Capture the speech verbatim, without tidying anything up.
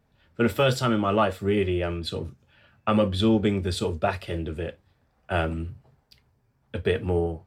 for the first time in my life, really, I'm sort of, I'm absorbing the sort of back end of it um, a bit more.